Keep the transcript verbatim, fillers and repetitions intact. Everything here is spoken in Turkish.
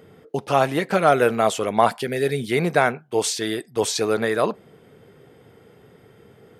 o tahliye kararlarından sonra mahkemelerin yeniden dosyayı dosyalarını ele alıp